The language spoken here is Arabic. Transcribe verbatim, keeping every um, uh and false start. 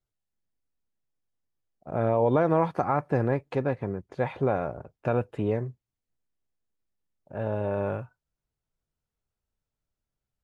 أه والله انا رحت قعدت هناك كده، كانت رحلة تلات ايام. أه